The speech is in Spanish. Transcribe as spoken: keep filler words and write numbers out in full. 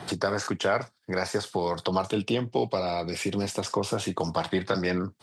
Si te va a escuchar, gracias por tomarte el tiempo para decirme estas cosas y compartir también